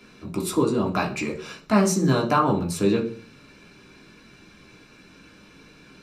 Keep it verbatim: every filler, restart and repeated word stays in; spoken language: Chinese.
不错这种感觉。但是呢，当我们随着